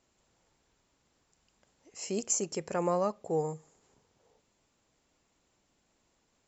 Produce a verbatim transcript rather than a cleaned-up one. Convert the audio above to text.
фиксики про молоко